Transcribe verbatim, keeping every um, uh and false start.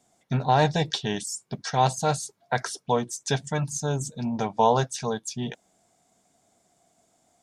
In either case, the process exploits differences in the volatility.